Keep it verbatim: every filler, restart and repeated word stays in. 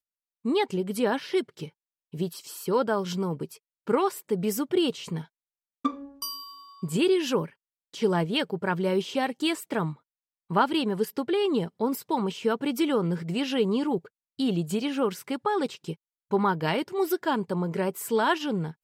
Нет ли где ошибки? Ведь все должно быть просто безупречно. Дирижер — человек, управляющий оркестром. Во время выступления он с помощью определенных движений рук или дирижерской палочки помогает музыкантам играть слаженно,